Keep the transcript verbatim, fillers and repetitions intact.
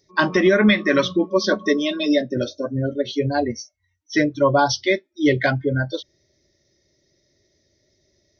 Anteriormente los cupos se obtenían mediante los torneos regionales, Centro Básquet y el Campeonato